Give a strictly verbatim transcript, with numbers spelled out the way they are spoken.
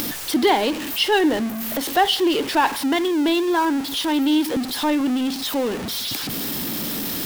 Today, Xiamen especially attracts many mainland Chinese and Taiwanese tourists.